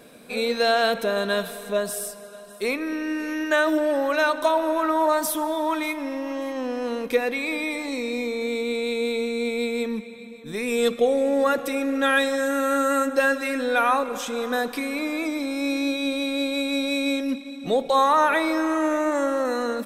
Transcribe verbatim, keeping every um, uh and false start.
إذا تنفس إنه لقول رسول كريم ذي قوة عند ذي العرش مكين مطاع